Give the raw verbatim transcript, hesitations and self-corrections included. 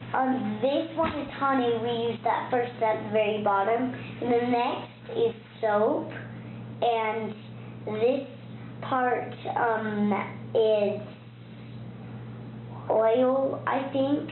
On this one is honey. We use that first at the very bottom. And the next is soap. And this part um, is oil, I think.